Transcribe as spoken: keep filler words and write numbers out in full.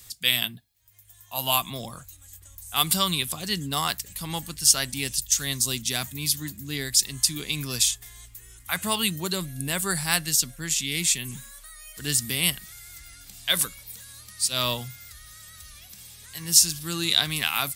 this band a lot more. I'm telling you, if I did not come up with this idea to translate Japanese lyrics into English, I probably would have never had this appreciation for this band. Ever. So, and this is really, I mean, I've